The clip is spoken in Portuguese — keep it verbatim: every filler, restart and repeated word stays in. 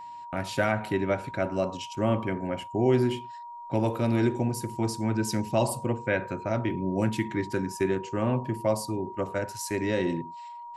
achar que ele vai ficar do lado de Trump em algumas coisas, colocando ele como se fosse, vamos dizer assim, um falso profeta, sabe? O anticristo ali seria Trump, o falso profeta seria ele.